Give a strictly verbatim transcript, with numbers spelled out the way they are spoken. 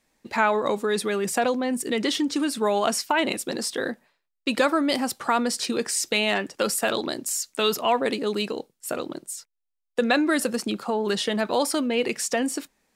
power over Israeli settlements in addition to his role as finance minister. The government has promised to expand those settlements, those already illegal settlements. The members of this new coalition have also made extensive